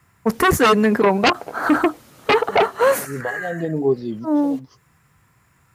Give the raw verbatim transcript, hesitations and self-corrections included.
못할 수 있는 그건가? 이게 말이 안 되는 거지. 어.